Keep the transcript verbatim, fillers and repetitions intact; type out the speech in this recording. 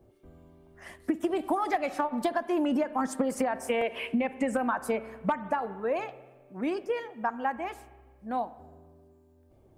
পৃথিবীর কোন জায়গায় সব জায়গাতেই মিডিয়া কনস্পিরেসি আছে, নেপটিজম আছে, but the way we tell Bangladesh, no.